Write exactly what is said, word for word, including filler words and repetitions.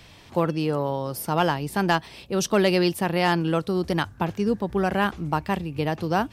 akordio zabala izan da. Eusko Legebiltzarrean lortu dutena Partidu Popularra bakarrik geratu da,